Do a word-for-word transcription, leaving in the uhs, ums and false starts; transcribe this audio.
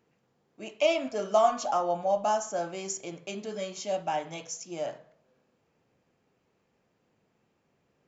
We aim to launch our mobile service in Indonesia by next year.